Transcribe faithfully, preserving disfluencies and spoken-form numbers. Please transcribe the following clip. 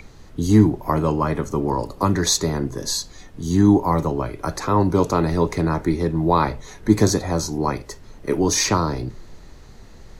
You are the light of the world. Understand this. You are the light. A town built on a hill cannot be hidden. Why? Because it has light. It will shine.